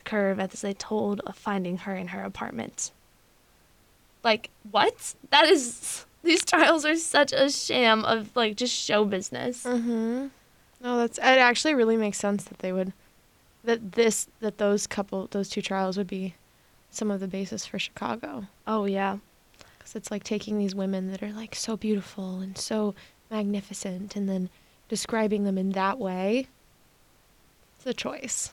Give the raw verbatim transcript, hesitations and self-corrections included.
curve as they told of finding her in her apartment. Like, what? That is... These trials are such a sham of, like, just show business. Mm-hmm. No, that's... It actually really makes sense that they would... That this... That those couple... Those two trials would be some of the basis for Chicago. Oh, yeah. Because it's, like, taking these women that are, like, so beautiful and so magnificent and then describing them in that way. It's a choice.